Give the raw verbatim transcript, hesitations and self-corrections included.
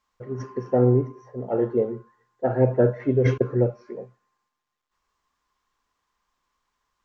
Es ist bislang nichts von alledem, daher bleibt viele Spekulation.